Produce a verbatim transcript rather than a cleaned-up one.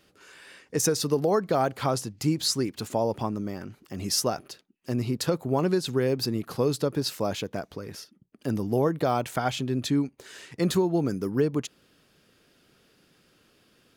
It says, so the Lord God caused a deep sleep to fall upon the man, and he slept. And he took one of his ribs, and he closed up his flesh at that place. And the Lord God fashioned into, into a woman the rib which